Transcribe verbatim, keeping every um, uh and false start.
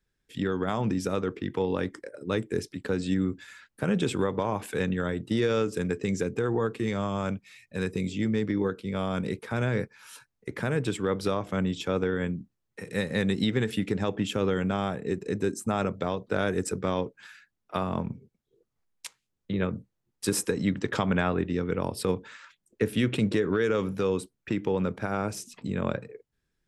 you're around these other people like like this, because you kind of just rub off, and your ideas and the things that they're working on and the things you may be working on, it kind of it kind of just rubs off on each other. And and even if you can help each other or not, it, it it's not about that. It's about um you know, just that you the commonality of it all. So if you can get rid of those people in the past, you know,